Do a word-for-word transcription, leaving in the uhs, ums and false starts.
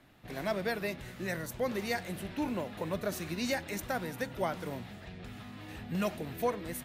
La nave verde le respondería en su turno con otra seguidilla, esta vez de cuatro. No conformes,